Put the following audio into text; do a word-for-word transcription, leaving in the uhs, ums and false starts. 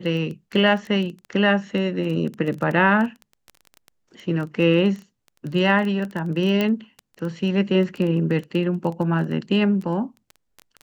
entre clase y clase de preparar, sino que es diario también. Entonces sí le tienes que invertir un poco más de tiempo.